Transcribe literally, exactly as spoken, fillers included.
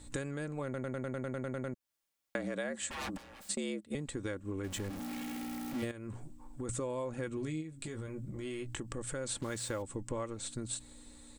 Then men went I had actually received into that religion, and withal had leave given me to profess myself a Protestant.